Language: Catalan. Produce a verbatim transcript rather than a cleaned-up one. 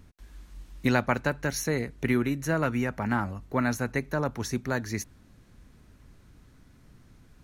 I l'apartat tercer prioritza la via penal quan es detecta la possible existència